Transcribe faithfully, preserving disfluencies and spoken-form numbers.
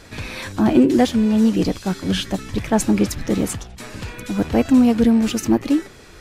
И даже меня не верят, как вы же так прекрасно говорите по-турецки. Вот, поэтому я говорю мужу: смотри,